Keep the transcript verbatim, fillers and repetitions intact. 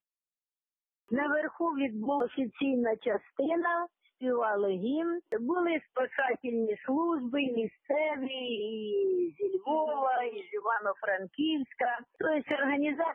Наверху відбула офіційна частина, співали гімн. Були спасательні служби, місцеві, і зі Львова, і з Івано-Франківська. Тобто організація